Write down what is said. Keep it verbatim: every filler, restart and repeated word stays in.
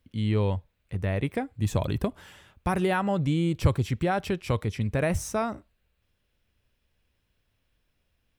io ed Erika, di solito. Parliamo di ciò che ci piace, ciò che ci interessa.